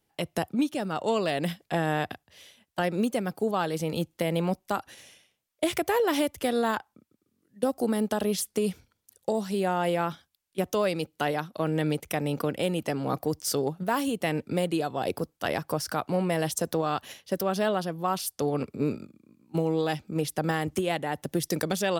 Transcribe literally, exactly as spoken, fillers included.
että mikä mä olen ää, tai miten mä kuvailisin itteeni, mutta ehkä tällä hetkellä dokumentaristi, ohjaaja ja toimittaja on ne, mitkä niin kuin eniten mua kutsuu. Vähiten mediavaikuttaja, koska mun mielestä se tuo, se tuo sellaisen vastuun mulle, mistä mä en tiedä, että pystynkö mä sellaista